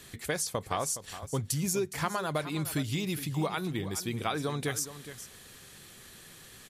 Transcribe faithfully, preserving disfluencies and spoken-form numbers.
Quest verpasst. Und diese kann man aber eben für jede Figur anwählen. Deswegen gerade die Summon Decks